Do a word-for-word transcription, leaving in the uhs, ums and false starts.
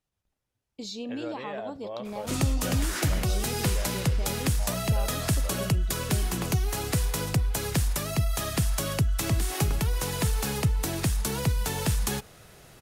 Jimmy yeɛreḍ ad iqenneɛ imawlan-is ad yezger ad yesger taɛrict s tkeṛṛust akked